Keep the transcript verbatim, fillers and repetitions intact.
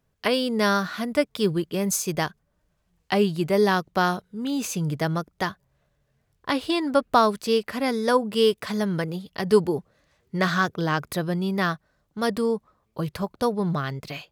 ꯑꯩꯅ ꯍꯟꯗꯛꯀꯤ ꯋꯤꯛꯑꯦꯟꯁꯤꯗ ꯑꯩꯒꯤꯗ ꯂꯥꯛꯄ ꯃꯤꯁꯤꯡꯒꯤꯗꯃꯛꯇ ꯑꯍꯦꯟꯕ ꯄꯥꯎ-ꯆꯦ ꯈꯔ ꯂꯧꯒꯦ ꯈꯜꯂꯝꯕꯅꯤ ꯑꯗꯨꯕꯨ ꯅꯍꯥꯛ ꯂꯥꯛꯇ꯭ꯔꯕꯅꯤꯅ ꯃꯗꯨ ꯑꯣꯏꯊꯣꯛꯇꯧꯕ ꯃꯥꯟꯗ꯭ꯔꯦ꯫